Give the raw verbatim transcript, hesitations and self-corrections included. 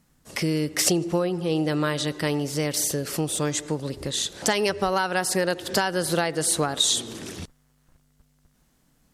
Que, que se impõe ainda mais a quem exerce funções públicas. Tem a palavra a senhora deputada Zoraida Soares.